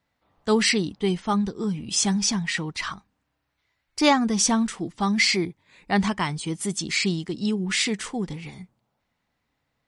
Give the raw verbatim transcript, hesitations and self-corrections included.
都是以对方的恶语相向收场。这样的相处方式让他感觉自己是一个一无是处的人。